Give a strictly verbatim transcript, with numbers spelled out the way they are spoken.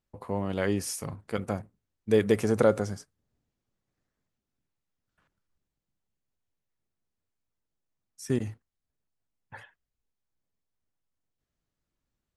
¿Cómo me la he visto? ¿Qué onda? ¿De, de qué se trata eso? Sí.